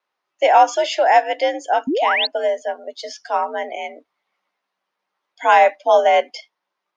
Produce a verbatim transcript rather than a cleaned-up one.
They also show evidence of cannibalism, which is common in priapolid.